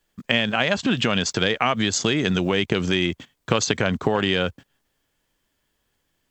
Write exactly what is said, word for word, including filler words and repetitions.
And I asked him to join us today, obviously, in the wake of the Costa Concordia